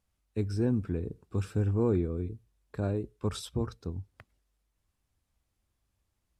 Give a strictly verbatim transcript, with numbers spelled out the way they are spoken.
Ekzemple por fervojoj kaj por sporto.